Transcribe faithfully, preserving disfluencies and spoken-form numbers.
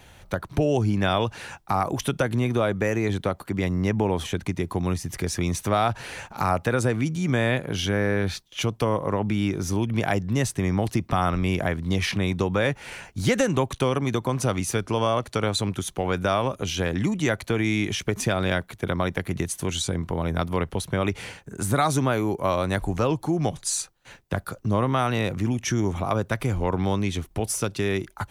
tak poohynal a už to tak niekto aj berie, že to ako keby ani nebolo všetky tie komunistické svinstvá. A teraz aj vidíme, že čo to robí s ľuďmi aj dnes, tými mocipánmi aj v dnešnej dobe. Jeden doktor mi dokonca vysvetľoval, ktorého som tu spovedal, že ľudia, ktorí špeciálne, ak teda mali také detstvo, že sa im pomaly na dvore posmievali, zrazu majú nejakú veľkú moc, tak normálne vylučujú v hlave také hormóny, že v podstate